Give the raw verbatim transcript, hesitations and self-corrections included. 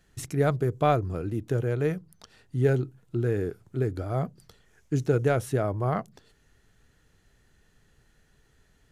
Scriam pe palmă literele, el le lega, își dădea seama